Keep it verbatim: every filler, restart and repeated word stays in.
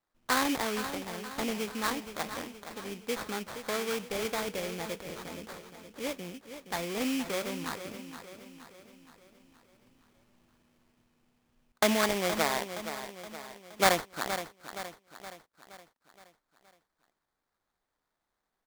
I'm Ellie Faye, and it is my pleasure to read this month's Forward Day by Day Meditation, written by Lynn Doyle Martin. A morning resolve. Let us pray.